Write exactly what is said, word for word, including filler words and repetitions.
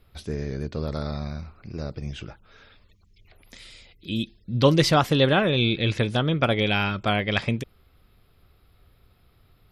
de, de toda la, la península. ¿Y dónde se va a celebrar el, el certamen para que la para que la gente